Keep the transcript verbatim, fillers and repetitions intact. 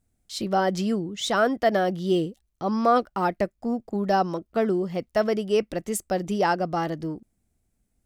ಶಿವಾಜಿಯು ಶಾಂತನಾಗಿಯೇ ಅಮ್ಮಾ ಆಟಕ್ಕೂ ಕೂಡ ಮಕ್ಕಳು ಹೆತ್ತವರಿಗೇ ಪ್ರತಿಸ್ಪರ್ಧಿಯಾಗಬಾರದು